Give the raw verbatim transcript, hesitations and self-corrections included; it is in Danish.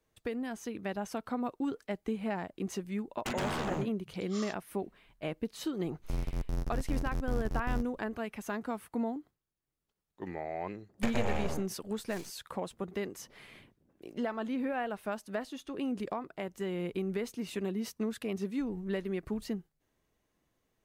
Spændende at se, hvad der så kommer ud af det her interview, og også hvad det egentlig kan ende med at få af betydning. Og det skal vi snakke med dig om nu, Andrej Kasankov. Godmorgen. Godmorgen. Weekendavisens Ruslands korrespondent. Lad mig lige høre allerførst. Hvad synes du egentlig om, at øh, en vestlig journalist nu skal interviewe Vladimir Putin?